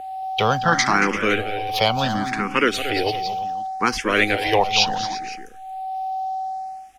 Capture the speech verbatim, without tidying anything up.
During her childhood, the family moved to Huddersfield, West Riding of Yorkshire.